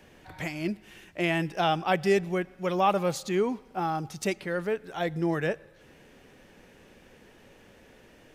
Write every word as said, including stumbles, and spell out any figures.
pain, and um, I did what, what a lot of us do um, to take care of it. I ignored it.